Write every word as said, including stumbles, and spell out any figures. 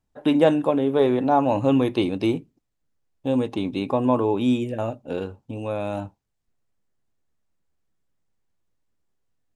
tư nhân con ấy về Việt Nam khoảng hơn mười tỷ một tí, hơn mười tỷ một tí con Model Y sao ấy. Ừ, nhưng mà